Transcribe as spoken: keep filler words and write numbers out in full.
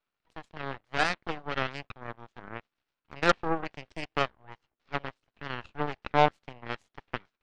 This is not exactly what our income levels are, and therefore we can keep up with how much the payers really costing us to pay.